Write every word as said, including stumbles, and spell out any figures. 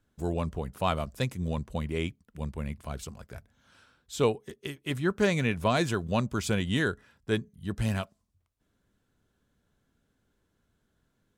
for one point five. I'm thinking one point eight, one point eight five, something like that. So if you're paying an advisor one percent a year, then you're paying out